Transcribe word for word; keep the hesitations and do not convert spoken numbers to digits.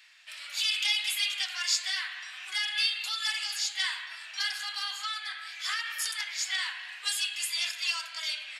Yergan gizakda farishta, ularning qo'llari yozishda, marhaboxon har tuzatishda o'zingizni ehtiyot qiling.